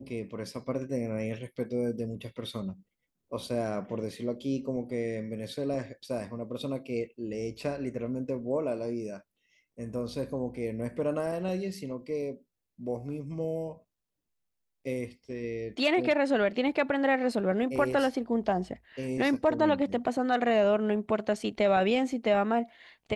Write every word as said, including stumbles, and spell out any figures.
que por esa parte te ganaría el respeto de, de muchas personas. O sea, por decirlo aquí, como que en Venezuela, es- o sea, es una persona que le echa literalmente bola a la vida. Entonces, como que no espera nada de nadie, sino que vos mismo, este, Tienes que te- resolver, tienes que aprender a resolver, no importa las es circunstancias, no importa lo que esté exactamente. pasando alrededor, no importa si te va bien, si te va mal,